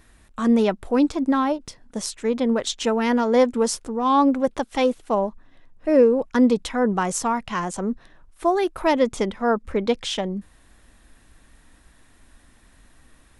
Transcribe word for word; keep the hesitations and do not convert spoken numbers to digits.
On the appointed night, the street in which Joanna lived was thronged with the faithful, who, undeterred by sarcasm, fully credited her prediction.